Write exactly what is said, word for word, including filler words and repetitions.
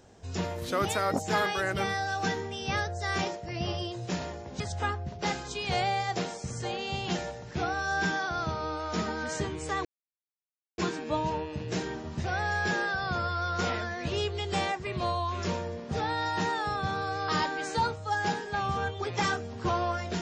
Show us how it's done, Brandon.